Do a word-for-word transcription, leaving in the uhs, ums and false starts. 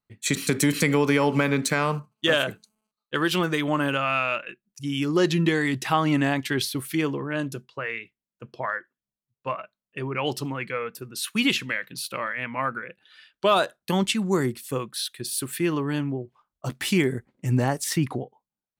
She's seducing all the old men in town? Yeah. Perfect. Originally, they wanted uh, the legendary Italian actress Sophia Loren to play the part, but it would ultimately go to the Swedish-American star, Ann-Margret. But don't you worry, folks, because Sophia Loren will appear in that sequel.